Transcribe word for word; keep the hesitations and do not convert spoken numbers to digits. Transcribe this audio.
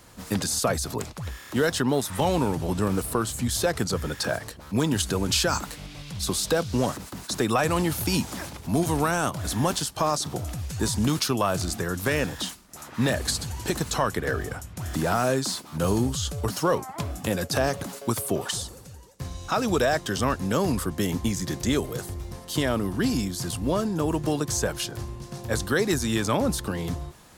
and decisively. You're at your most vulnerable during the first few seconds of an attack, when you're still in shock. So step one, stay light on your feet. Move around as much as possible. This neutralizes their advantage. Next, pick a target area, the eyes, nose, or throat, and attack with force. Hollywood actors aren't known for being easy to deal with. Keanu Reeves is one notable exception. As great as he is on screen,